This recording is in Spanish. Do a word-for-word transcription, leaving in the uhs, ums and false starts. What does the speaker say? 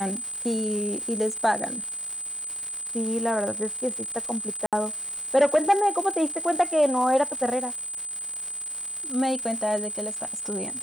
y, y les pagan. Sí, la verdad es que sí está complicado. Pero cuéntame, ¿cómo te diste cuenta que no era tu carrera? Me di cuenta desde que la estaba estudiando.